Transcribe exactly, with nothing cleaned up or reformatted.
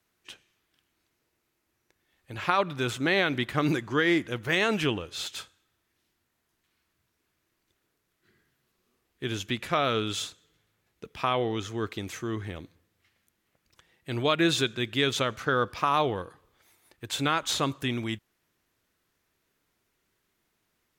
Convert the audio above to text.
And how did this man become the great evangelist? It is because the power was working through him. And what is it that gives our prayer power? It's not something we